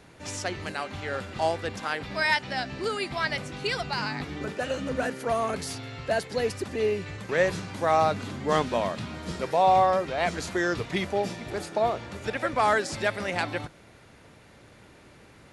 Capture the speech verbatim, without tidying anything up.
Excitement out here all the time. We're at the Blue Iguana Tequila Bar. We're better than the Red Frogs. Best place to be. Red Frog Rum Bar. The bar, the atmosphere, the people, it's fun. The different bars definitely have different